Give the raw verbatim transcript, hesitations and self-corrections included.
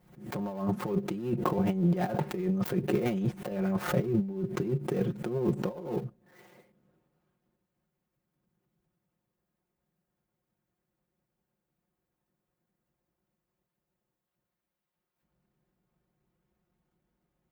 tomaban foticos en yate, no sé qué, Instagram, Facebook, Twitter, todo, todo.